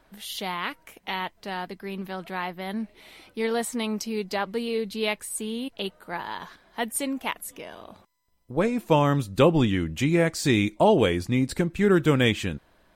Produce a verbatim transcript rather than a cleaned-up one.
Shack at uh, the Greenville Drive-In. You're listening to W G X C Acra, Hudson Catskill. Wave Farms W G X C always needs computer donation.